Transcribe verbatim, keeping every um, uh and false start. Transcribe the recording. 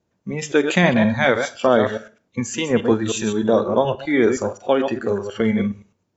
Ministers can and have thrived in senior positions without long periods of political training.